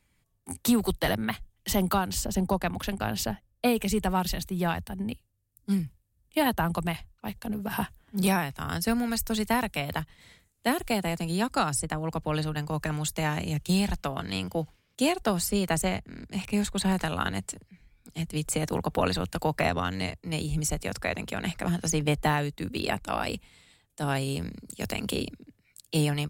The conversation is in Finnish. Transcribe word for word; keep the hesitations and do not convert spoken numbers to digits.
kiukuttelemme sen kanssa, sen kokemuksen kanssa, eikä sitä varsinaisesti jaeta, niin mm. jaetaanko me vaikka nyt vähän? Jaetaan. Se on mun mielestä tosi tärkeää. Tärkeää jotenkin jakaa sitä ulkopuolisuuden kokemusta ja, ja kertoa, niin kuin, kertoa siitä. Se ehkä joskus ajatellaan, että, että vitsi, että ulkopuolisuutta kokee vaan ne, ne ihmiset, jotka jotenkin on ehkä vähän tosi vetäytyviä tai, tai jotenkin ei ole niin